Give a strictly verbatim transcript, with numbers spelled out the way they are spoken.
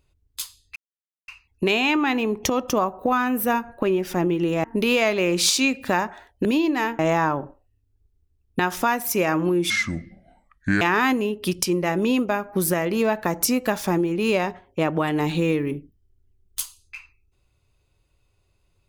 Neema ni mtoto wa kwanza kwenye familia. Ndiye aliyeshika mina yao, nafasi ya mwisho, yaani kitinda mimba kuzaliwa katika familia ya Bwana Heri.